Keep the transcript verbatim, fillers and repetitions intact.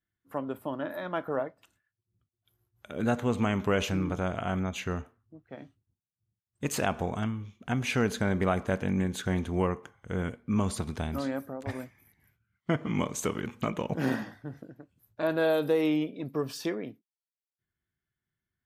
from the phone. Am I correct? Uh, that was my impression, but I, I'm not sure. Okay. It's Apple. I'm I'm sure it's going to be like that, and it's going to work uh, most of the times. Oh yeah, probably. Most of it, not all. And uh, they improved Siri.